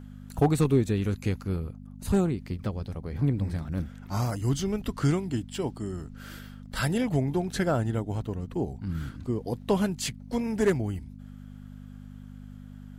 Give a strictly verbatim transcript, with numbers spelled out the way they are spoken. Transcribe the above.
거기서도 이제 이렇게 그 서열이 이렇게 있다고 하더라고요. 형님 동생 하는. 아 요즘은 또 그런 게 있죠. 그 단일 공동체가 아니라고 하더라도 음. 그 어떠한 직군들의 모임.